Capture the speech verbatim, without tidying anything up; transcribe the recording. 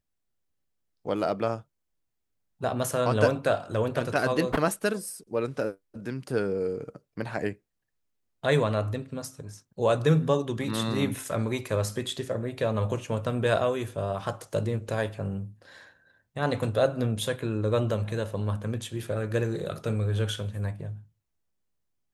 ولا قبلها؟ لا اه مثلا لو انت انت لو انت انت قدمت هتتخرج. ماسترز ولا انت قدمت آه، منحة ايه؟ ايوه انا قدمت ماسترز وقدمت برضه بي اتش دي امم. في امريكا، بس بي اتش دي في امريكا انا ما كنتش مهتم بيها قوي، فحتى التقديم بتاعي كان يعني كنت بقدم بشكل راندم كده، فما اهتمتش بيه، فجالي اكتر من ريجكشن هناك يعني.